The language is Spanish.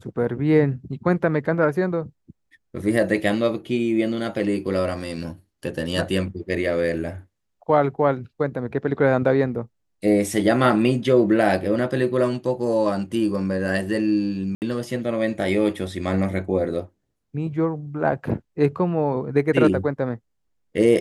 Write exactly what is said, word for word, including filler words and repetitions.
Súper bien. Y cuéntame, ¿qué andas haciendo? Pues fíjate que ando aquí viendo una película ahora mismo, que tenía Ah, tiempo y quería verla. ¿cuál, cuál? Cuéntame, ¿qué película anda viendo? Eh, se llama Meet Joe Black, es una película un poco antigua en verdad, es del mil novecientos noventa y ocho si mal no recuerdo. New York Black. Es como, ¿de qué trata? Sí. Cuéntame.